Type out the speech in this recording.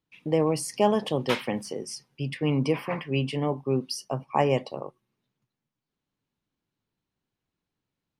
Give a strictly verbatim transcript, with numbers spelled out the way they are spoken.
There were skeletal differences between different regional groups of Hayato.